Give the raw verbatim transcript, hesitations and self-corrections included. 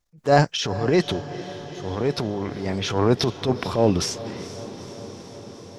ده شهرته، شهرته يعني شهرته التوب خالص.